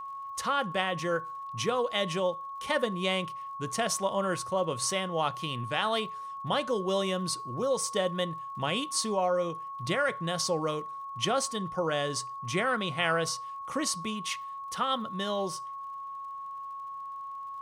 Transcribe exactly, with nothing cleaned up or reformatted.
Todd Badger, Joe Edgel, Kevin Yank, the Tesla Owners Club of San Joaquin Valley, Michael Williams, Will Stedman, Mait Suaru, Derek Nesselrote, Justin Perez, Jeremy Harris, Chris Beach, Tom Mills,